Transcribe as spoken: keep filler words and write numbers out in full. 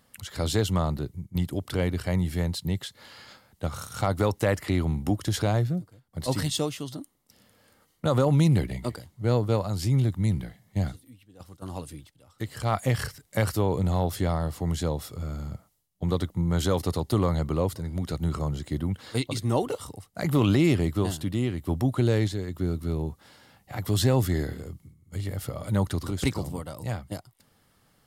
Dus ik ga zes maanden niet optreden, geen events, niks. Dan ga ik wel tijd creëren om een boek te schrijven. Okay. Maar ook die... geen socials dan? Nou, wel minder, denk okay. ik. Wel, wel aanzienlijk minder, ja. Dus een uurtje per dag wordt dan een half uurtje per dag? Ik ga echt, echt wel een half jaar voor mezelf... Uh, omdat ik mezelf dat al te lang heb beloofd. En ik moet dat nu gewoon eens een keer doen. Is het nodig? Of? Nou, ik wil leren, ik wil ja. studeren, ik wil boeken lezen. Ik wil, ik wil, ja, ik wil zelf weer, weet je, even... En ook tot rust prikkeld worden ook. Ja. ja.